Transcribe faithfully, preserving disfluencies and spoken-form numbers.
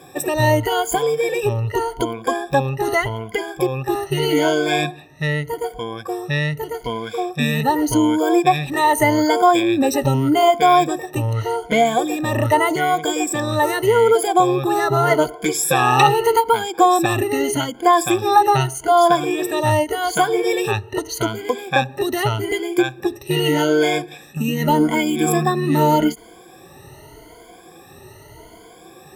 Tästä lähetään salivelikka, tukka, tappu, täppy, tippu, hiljalleen. Hei, poi, hei, poi, hei, hyvän suu oli vehnäsellä, koimmeiset onnea toivotti. Pää oli märkänä jokaisella ja viulu se vonkuja voivotti. Ei tätä poikaa märkyys haittaa, sillä kaskoo lähiöstä lähetään salivelikka, tappu, tappu, täppy, tippu, hiljalleen. Hievan äiti se tammaarista.